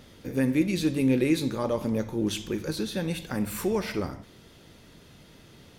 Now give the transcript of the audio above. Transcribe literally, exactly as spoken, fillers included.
Wenn wir diese Dinge lesen, gerade auch im Jakobusbrief, es ist ja nicht ein Vorschlag.